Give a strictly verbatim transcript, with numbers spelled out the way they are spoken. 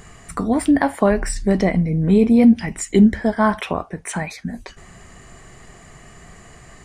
Großen Erfolgs wird er in den Medien als Imperator bezeichnet.